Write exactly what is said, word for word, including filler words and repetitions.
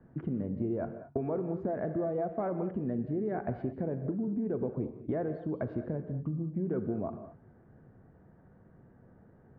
mulkin Najeriya. Umar Musa Yar'adua ya fara mulkin Najeriya a shekarar dubu biyu da bakwai, ya rasu a shekarar dubu biyu da goma.